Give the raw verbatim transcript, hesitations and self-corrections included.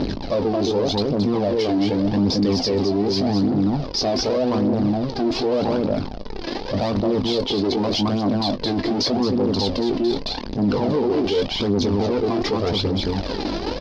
By the result of the election in the states of Louisiana, South Carolina, and Florida, about which there was much doubt and considerable dispute, and over which there was a great controversy.